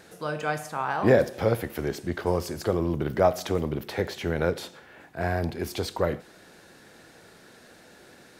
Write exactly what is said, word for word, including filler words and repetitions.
blow dry style. Yeah, it's perfect for this because it's got a little bit of guts to it, a little bit of texture in it, and it's just great.